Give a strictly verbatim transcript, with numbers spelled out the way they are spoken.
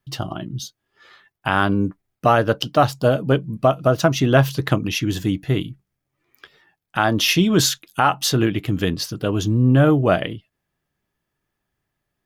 times. And by the, that's the, by, by the time she left the company, she was V P. And she was absolutely convinced that there was no way